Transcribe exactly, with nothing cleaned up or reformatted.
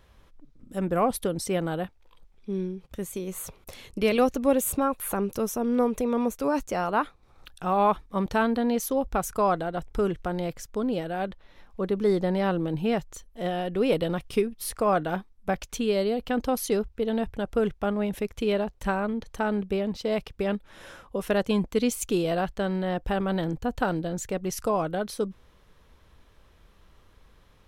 en bra stund senare. Mm, precis. Det låter både smärtsamt och som någonting man måste åtgärda. Ja, om tanden är så pass skadad att pulpan är exponerad och det blir den i allmänhet, då är det en akut skada. Bakterier kan ta sig upp i den öppna pulpan och infektera tand, tandben, käkben. Och för att inte riskera att den permanenta tanden ska bli skadad så